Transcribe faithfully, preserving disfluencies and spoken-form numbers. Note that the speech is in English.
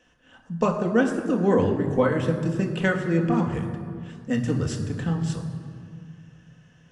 But the rest of the world requires him to think carefully about it and to listen to counsel.